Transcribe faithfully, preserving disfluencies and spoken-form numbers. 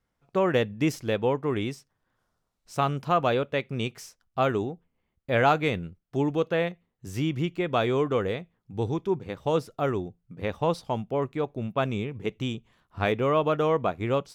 Reddy's laboratories, Shantha Biotechnics আৰু এৰাগেন (পূৰ্বতে G V K বায়)ৰ দৰে বহুতো ভেষজ আৰু ভেষজ সম্পৰ্কীয় কোম্পানীৰ ভেটি হায়দৰাবাদৰ বাহিৰত